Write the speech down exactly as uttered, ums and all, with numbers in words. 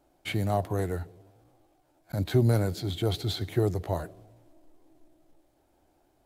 machine operator, and two minutes is just to secure the part.